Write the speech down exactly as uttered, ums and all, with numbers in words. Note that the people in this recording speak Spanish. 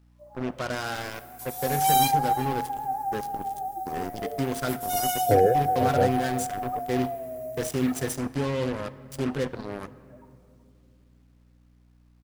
como para obtener el servicio de alguno de sus, de sus eh, directivos altos, ¿no? Que sí, quiere tomar okay. venganza, ¿no? Porque él se, se sintió siempre como